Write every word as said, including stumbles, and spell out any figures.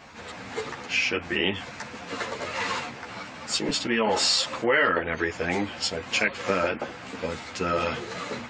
should be. It seems to be all square and everything, so I've checked that, but uh,